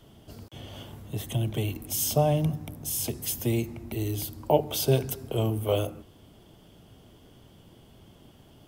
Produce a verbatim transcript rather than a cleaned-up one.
is going to be sine sixty is opposite over